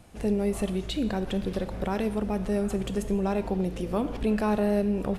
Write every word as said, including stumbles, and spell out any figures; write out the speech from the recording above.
De noi servicii în cadrul centrului de recuperare, e vorba de un serviciu de stimulare cognitivă, prin care